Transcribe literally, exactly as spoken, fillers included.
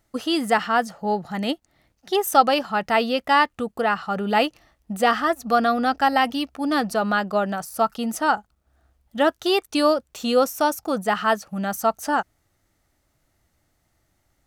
उही जहाज हो भने, के सबै हटाइएका टुक्राहरूलाई जहाज बनाउनका लागि पुनः जम्मा गर्न सकिन्छ, र के त्यो थियोससको जहाज हुन सक्छ?